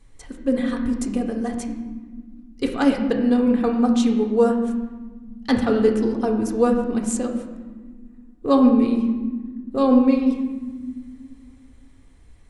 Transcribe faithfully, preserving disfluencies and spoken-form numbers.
to have been happy together, Letty. If I had but known how much you were worth, and how little I was worth myself. Oh me, oh me.